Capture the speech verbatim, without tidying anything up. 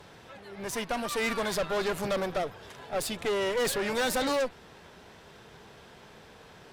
Necesitamos seguir con ese apoyo, es fundamental. Así que eso, y un gran saludo.